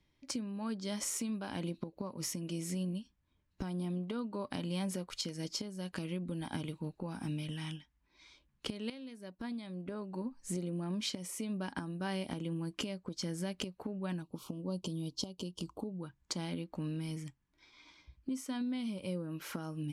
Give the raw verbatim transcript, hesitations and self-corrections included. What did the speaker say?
Wakati mmoja simba alipokuwa usingizini, panya mdogo alianza kucheza cheza karibu na alikokuwa amelala. Kelele za panya mdogo zilimwamsha simba ambaye alimwekea kucha zake kubwa na kufungua kinywa chake kikubwa tayari kummeza. "Nisamehe ewe mfalme,"